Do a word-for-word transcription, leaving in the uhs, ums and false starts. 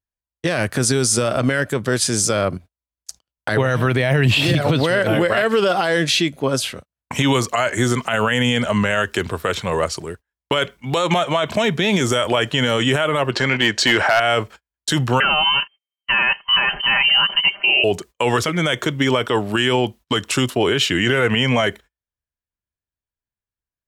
Yeah, because it was uh, America versus um, wherever the Iron Sheik yeah, was where, from. Wherever the Iron Sheik was from. He was uh, he's an Iranian American professional wrestler. But but my, my point being is that, like, you know, you had an opportunity to have to bring over something that could be like a real, like, truthful issue. You know what I mean? Like,